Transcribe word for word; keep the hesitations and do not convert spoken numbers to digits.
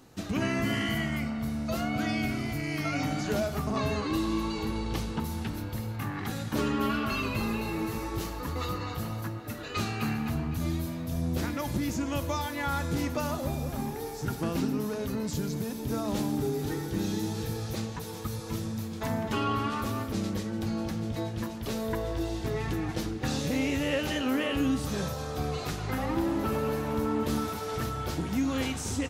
Please, please drive him home. Got no peace in the barnyard, people, since my little red rooster's been gone. Hey there, little red rooster, well, you ain't sitting